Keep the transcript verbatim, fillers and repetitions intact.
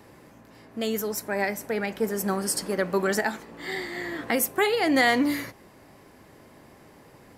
nasal spray. I spray my kids' noses to get their boogers out. I spray and then